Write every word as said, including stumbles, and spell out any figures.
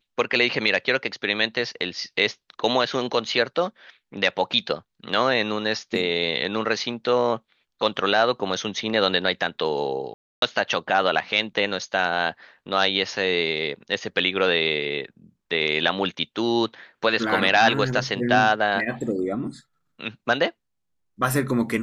porque le dije, mira, quiero que experimentes el, s- es, cómo es un concierto de a poquito, ¿no? En un, este, en un recinto controlado, como es un cine donde no hay tanto, no está chocado a la gente, no está, no hay ese, ese peligro de, de la multitud, puedes Claro, comer algo, ah, va estás a ser un sentada. teatro, digamos. Mm, ¿Mande? Va a ser como que